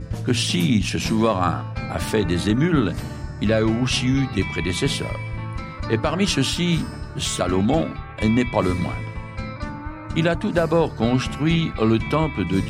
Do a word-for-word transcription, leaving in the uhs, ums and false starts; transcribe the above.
que si ce souverain a fait des émules, il a aussi eu des prédécesseurs. Et parmi ceux-ci, Salomon n'est pas le moindre. Il a tout d'abord construit le temple de